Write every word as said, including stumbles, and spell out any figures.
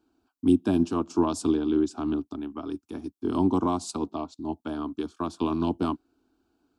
miten George Russell ja Lewis Hamiltonin välit kehittyy. Onko Russell taas nopeampi? Jos Russell on nopeampi,